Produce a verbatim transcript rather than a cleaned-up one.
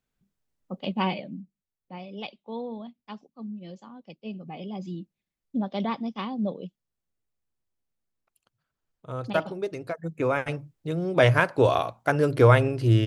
Có cái bài bài Lạy cô ấy, tao cũng không nhớ rõ cái tên của bài ấy là gì, nhưng mà cái đoạn ấy khá là nổi. Ờ, Mày ta có cũng biết đến ca nương Kiều Anh. Những bài hát của ca nương Kiều Anh thì